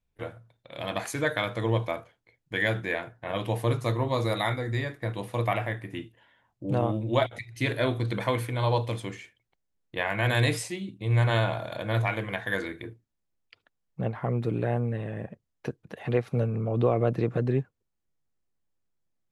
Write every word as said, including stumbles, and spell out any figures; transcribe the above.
لا، انا بحسدك على التجربه بتاعتك بجد. يعني انا لو اتوفرت تجربه زي اللي عندك ديت كانت وفرت عليها حاجات كتير، اه. ووقت كتير قوي كنت بحاول فيه ان انا ابطل سوشيال. يعني انا نفسي ان انا ان انا اتعلم منها حاجه زي كده. الحمد لله ان ت- عرفنا الموضوع بدري بدري.